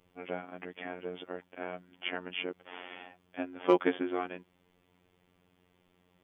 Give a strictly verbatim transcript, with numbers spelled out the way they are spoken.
Canada, under Canada's um, chairmanship, and the focus is on